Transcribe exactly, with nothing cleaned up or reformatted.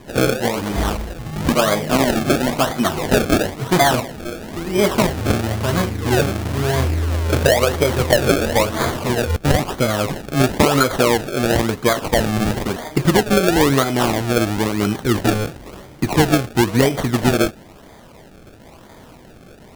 rồi ông nó bắt mặt sao biết không mà nó rồi cái cái cái you find yourself on the platform. If you're listening to me right now, ladies and gentlemen, is it's probably the nature of the